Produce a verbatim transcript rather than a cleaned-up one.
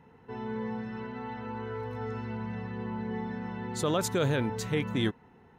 So let's go ahead and take the